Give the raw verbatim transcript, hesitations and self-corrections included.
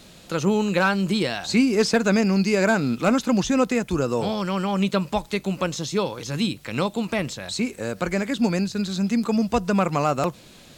És un gran dia. Sí, és certament un dia gran. La nostra moció no té aturador. No, no, no, ni tampoc té compensació. És a dir, que no compensa. Sí, eh, perquè en aquests moments ens sentim com un pot de marmelada al